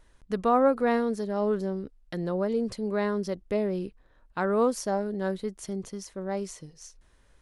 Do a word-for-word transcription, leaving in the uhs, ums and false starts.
The Borough Grounds at Oldham and the Wellington Grounds at Bury are also noted centres for races.